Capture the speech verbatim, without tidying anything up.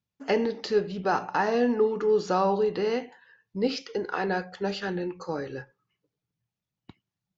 endete wie bei allen Nodosauridae nicht in einer knöchernen Keule.